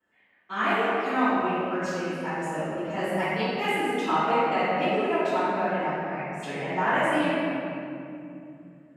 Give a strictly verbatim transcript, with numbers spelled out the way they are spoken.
I cannot wait for today's episode because I think this is a topic that maybe we don't talk about enough in our industry, and that is the